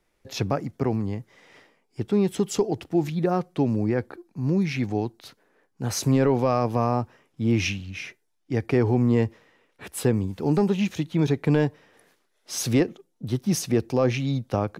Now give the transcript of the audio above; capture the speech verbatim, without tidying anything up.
Třeba i pro mě je to něco, co odpovídá tomu, jak můj život nasměrovává Ježíš, jakého mě chce mít. On tam totiž předtím řekne, svět, děti světla žijí tak,